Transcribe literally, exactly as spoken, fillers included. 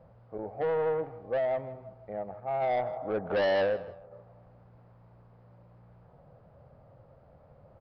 who hold them in high regard,